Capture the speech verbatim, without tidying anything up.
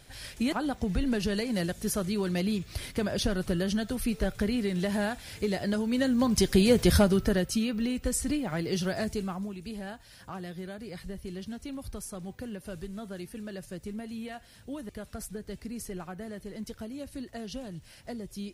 يتعلق بالمجالين الاقتصادي والمالي. كما أشارت اللجنة في تقرير لها إلى أنه من المنطقي اتخاذ تراتيب لتسريع الإجراءات المعمول بها على غرار إحداث اللجنة المختصة مكلفة بالنظر في الملفات المالية، وذلك قصد تكريس العدالة الانتقالية في الآجال التي